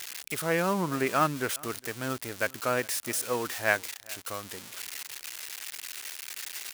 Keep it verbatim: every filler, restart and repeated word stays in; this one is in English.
If I only understood the motive that guides this old hag, she continued.